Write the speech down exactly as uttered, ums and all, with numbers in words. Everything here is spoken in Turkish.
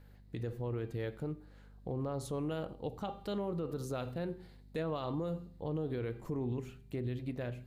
Bir de forvete yakın. Ondan sonra o kaptan oradadır zaten. Devamı ona göre kurulur, gelir gider.